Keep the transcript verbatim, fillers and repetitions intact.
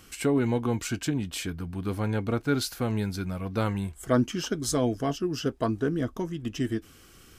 Kościoły mogą przyczynić się do budowania braterstwa między narodami. Franciszek zauważył, że pandemia kowid dziewiętnaście